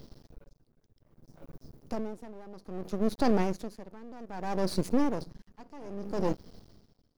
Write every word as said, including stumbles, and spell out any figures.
También saludamos con mucho gusto al maestro Servando Alvarado Cisneros, académico del